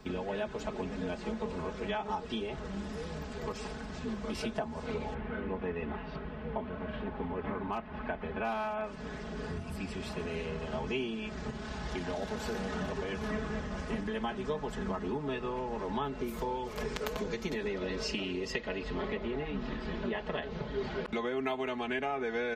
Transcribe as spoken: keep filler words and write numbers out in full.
Y luego ya pues a continuación pues nosotros ya a pie pues visitamos lo, lo de demás. Hombre, pues como es normal, pues catedral, edificio este de, de Gaudí, y luego pues lo que es emblemático pues el barrio húmedo, romántico, lo que tiene de en sí ese carisma que tiene y, y atrae. Lo veo una buena manera de ver